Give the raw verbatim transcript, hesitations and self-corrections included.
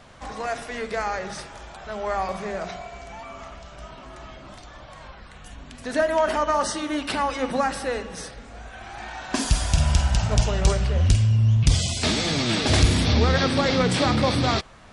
It's left for you guys, then we're out of here. Does anyone have our C D Count Your Blessings? Go play it wicked. We're gonna play you a track off that.